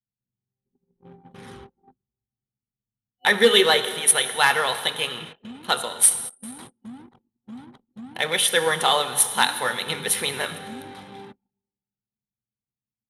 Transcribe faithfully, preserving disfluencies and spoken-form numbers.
I really like these, like, lateral thinking puzzles. I wish there weren't all of this platforming in between them.